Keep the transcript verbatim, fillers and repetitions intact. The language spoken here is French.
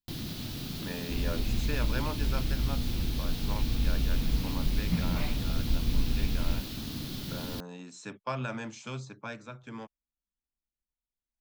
Mais il y a, tu sais, il y a vraiment des alternatives. Par exemple, il y a, il y a du fromage vegan, il y a de la viande vegan. Ben, et c'est pas la même chose, c'est pas exactement